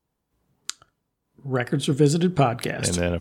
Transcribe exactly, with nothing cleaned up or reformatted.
Records Revisited podcast. And then